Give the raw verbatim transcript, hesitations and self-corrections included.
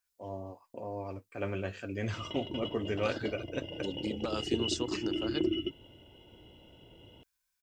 آه، آه، على الكلام اللي هيخلّيني أقوم آكل دلوقتي ده. وتجيب بقى فينو سخن فاهم؟